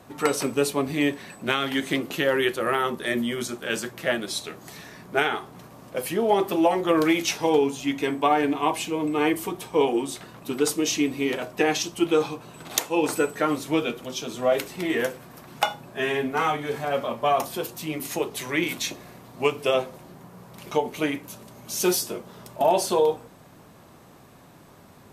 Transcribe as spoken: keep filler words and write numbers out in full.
Pressing this one here, now you can carry it around and use it as a canister. Now, if you want the longer reach hose, you can buy an optional nine foot hose to this machine here, attach it to the hose that comes with it, which is right here, and now you have about fifteen foot reach with the complete system. Also,